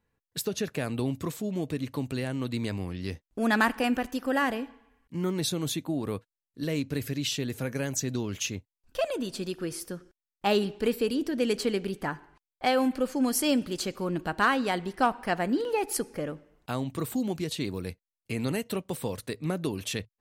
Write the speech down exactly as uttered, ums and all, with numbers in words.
Sto cercando un profumo per il compleanno di mia moglie. Una marca in particolare? Non ne sono sicuro. Lei preferisce le fragranze dolci. Che ne dice di questo? È il preferito delle celebrità. È un profumo semplice con papaya, albicocca, vaniglia e zucchero. Ha un profumo piacevole e non è troppo forte, ma dolce.